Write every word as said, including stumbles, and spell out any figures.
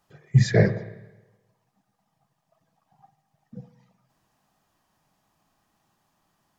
he said.